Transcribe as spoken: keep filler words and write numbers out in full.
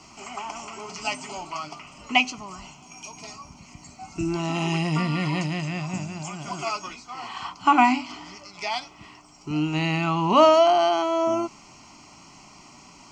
Where would you like to go, Bonnie? Nature Boy. Okay. All right. You got it?